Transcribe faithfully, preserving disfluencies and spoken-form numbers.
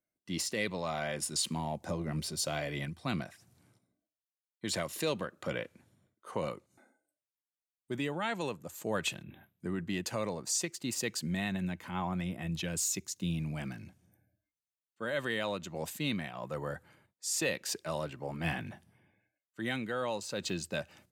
destabilize the small pilgrim society in Plymouth. Here's how Filbert put it, quote, "With the arrival of the Fortune, there would be a total of sixty-six men in the colony and just sixteen women. For every eligible female, there were six eligible men. For young girls such as the